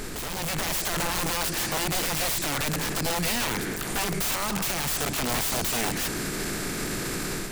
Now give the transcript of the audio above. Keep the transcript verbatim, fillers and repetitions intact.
When you guys start all of those, maybe if you started a new podcast that you listen to.